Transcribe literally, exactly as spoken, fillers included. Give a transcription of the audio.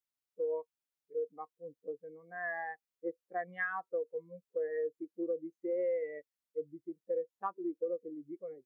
eh, ma appunto se non è estraniato, comunque sicuro di sé e disinteressato di quello che gli dicono, è